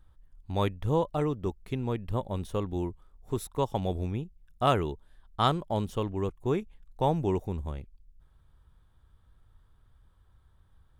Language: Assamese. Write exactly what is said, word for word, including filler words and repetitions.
মধ্য আৰু দক্ষিণ মধ্য অঞ্চলবোৰ শুষ্ক সমভূমি, আৰু আন অঞ্চলবোৰতকৈ কম বৰষুণ হয়।